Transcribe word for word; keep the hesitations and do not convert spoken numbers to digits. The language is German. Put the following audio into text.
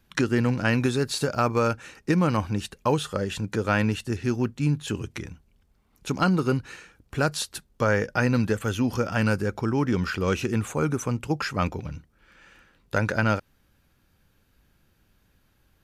Gerinnung eingesetzte, aber immer noch nicht ausreichend gereinigte Herodin zurückgehen. Zum anderen platzt bei einem der Versuche einer der Collodiumschläuche infolge von Druckschwankungen. Dank einer